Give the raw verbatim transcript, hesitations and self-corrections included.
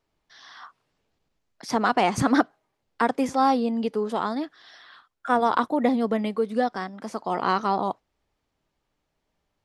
sama apa ya, sama artis lain gitu. Soalnya kalau aku udah nyoba nego juga kan ke sekolah, kalau